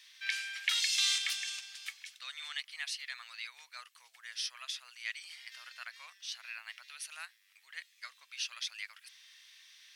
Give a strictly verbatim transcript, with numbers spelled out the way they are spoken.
Doinu honekin hasiera emango diogu gaurko gure solasaldiari eta horretarako sarreran aipatu bezala gure gaurko bi solasaldiak aurkeztu.